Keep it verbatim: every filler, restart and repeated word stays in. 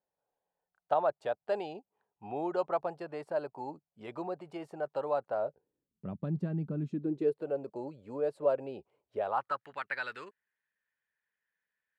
తమ చెత్తని మూడో ప్రపంచ దేశాలకు ఎగుమతి చేసిన తరువాత ప్రపంచాన్ని కలుషితం చేస్తున్నందుకు యూఎస్ వారిని ఎలా తప్పు పట్టగలదు?